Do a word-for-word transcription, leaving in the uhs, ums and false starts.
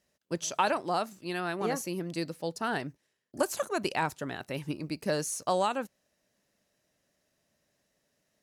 which I don't love. You know, I want to yeah. see him do the full time. Let's talk about the aftermath, Amy, because a lot of